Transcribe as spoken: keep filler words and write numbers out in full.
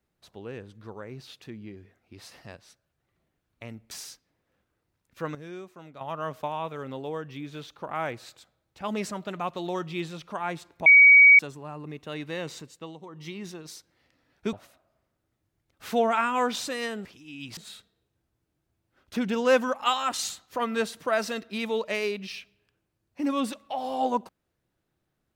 gospel is grace to you, he says. And psst, from who? From God our Father and the Lord Jesus Christ. Tell me something about the Lord Jesus Christ. Paul says, well, let me tell you this. It's the Lord Jesus who, for our sin, peace, to deliver us from this present evil age. And it was all